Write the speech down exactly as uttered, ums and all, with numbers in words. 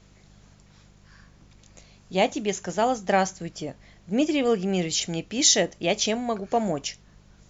я тебе сказала здравствуйте, дмитрий владимирович мне пишет я чем могу помочь